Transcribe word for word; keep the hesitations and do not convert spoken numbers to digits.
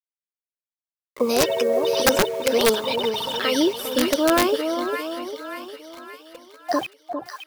Nick, you look green. Are you feeling alright? Uh,